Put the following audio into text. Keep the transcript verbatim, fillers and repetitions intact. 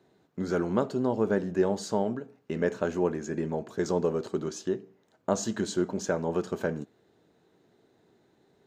Nous allons maintenant revalider ensemble et mettre à jour les éléments présents dans votre dossier, ainsi que ceux concernant votre famille.